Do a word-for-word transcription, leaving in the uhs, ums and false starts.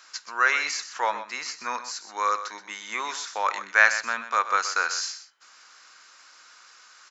raised from these notes were to be used for investment purposes.